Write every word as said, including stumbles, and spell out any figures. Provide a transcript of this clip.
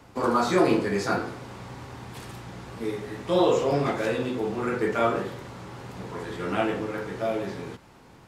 Formación interesante. Eh, todos son académicos muy respetables, profesionales muy respetables.